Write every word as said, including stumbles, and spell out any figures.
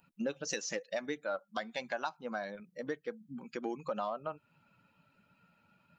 nước nó sệt sệt. Em biết cả bánh canh cá lóc nhưng mà em biết cái cái bún của nó nó